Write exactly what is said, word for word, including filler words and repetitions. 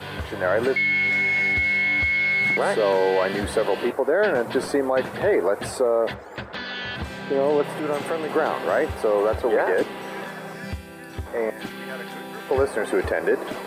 there. I live right. So I knew several people there, and it just seemed like, hey, let's, uh, you know, let's do it on friendly ground, right? So that's what yeah. we did. And we had a good group of listeners who attended.